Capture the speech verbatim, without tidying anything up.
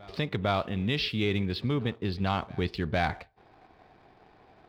think about initiating this movement is not with your back.